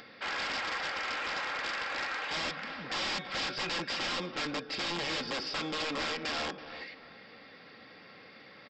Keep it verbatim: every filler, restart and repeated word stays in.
President Trump and the team he is assembling right now